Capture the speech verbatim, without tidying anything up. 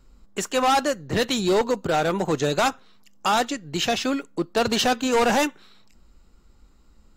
इसके बाद धृति योग प्रारंभ हो जाएगा। आज दिशाशूल उत्तर दिशा की ओर है।